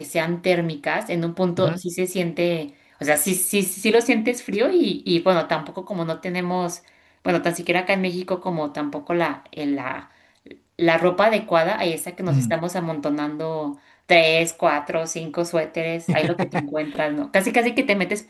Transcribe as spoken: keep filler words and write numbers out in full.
sean térmicas, en un punto Ujú. sí se siente, o sea, sí, sí, sí lo sientes frío y, y bueno, tampoco como no tenemos, bueno, tan siquiera acá en México como tampoco la, el- la, la ropa adecuada, ahí está que nos Mm. estamos amontonando tres, cuatro, cinco suéteres, ahí lo que te encuentras, ¿no? Casi casi que te metes